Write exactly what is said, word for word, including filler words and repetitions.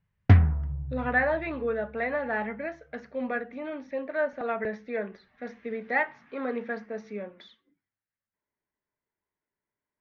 La gran avinguda plena d'arbres es convertí en un centre de celebracions, festivitats i manifestacions.